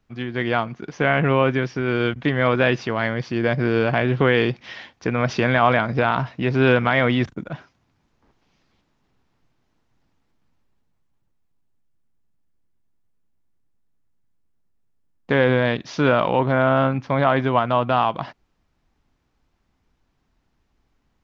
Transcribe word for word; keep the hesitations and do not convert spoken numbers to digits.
剧这个样子。虽然说就是并没有在一起玩游戏，但是还是会就那么闲聊两下，也是蛮有意思的。对对，是我可能从小一直玩到大吧。